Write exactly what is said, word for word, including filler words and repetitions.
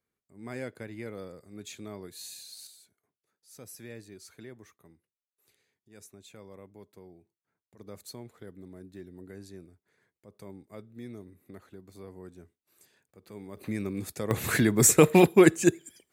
Моя карьера начиналась со связи с хлебушком. Я сначала работал продавцом в хлебном отделе магазина, потом админом на хлебозаводе, потом админом на втором хлебозаводе.